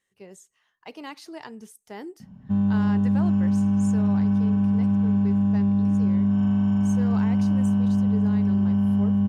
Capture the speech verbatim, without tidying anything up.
because I can actually understand uh, developers, so I can connect with them easier. So I actually switched to design on my fourth